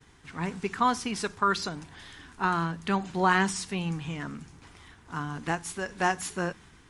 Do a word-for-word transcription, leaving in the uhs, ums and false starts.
right? Because he's a person, uh, don't blaspheme him. Uh, that's the that's the